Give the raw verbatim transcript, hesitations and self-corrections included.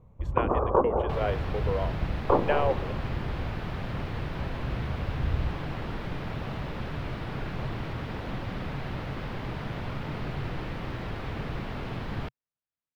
It's not in the coach's eyes overall. Now,